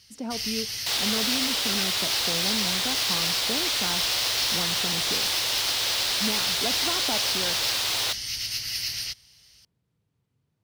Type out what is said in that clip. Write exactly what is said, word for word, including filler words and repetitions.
to help you, and they'll be in the show notes at four one one dot com forward slash one twenty-two. Now, let's wrap up here.